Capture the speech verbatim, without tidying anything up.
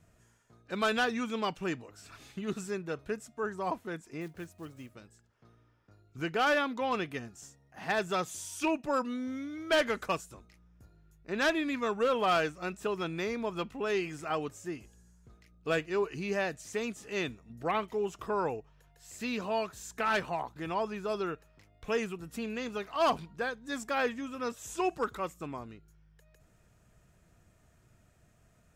Am I not using my playbooks? I'm using the Pittsburgh's offense and Pittsburgh's defense. The guy I'm going against has a super mega custom. And I didn't even realize until the name of the plays I would see. Like, it, he had Saints in, Broncos curl, Seahawks Skyhawk, and all these other plays with the team names. Like, oh, that this guy is using a super custom on me.